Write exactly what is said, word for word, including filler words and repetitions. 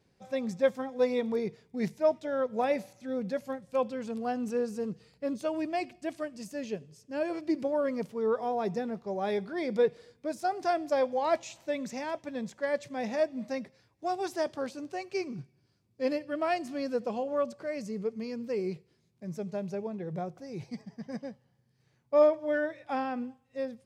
things differently, and we, we filter life through different filters and lenses, and, and so we make different decisions. Now, it would be boring if we were all identical, I agree, but, but sometimes I watch things happen and scratch my head and think, what was that person thinking? And it reminds me that the whole world's crazy but me and thee, and sometimes I wonder about thee. Well, we're um,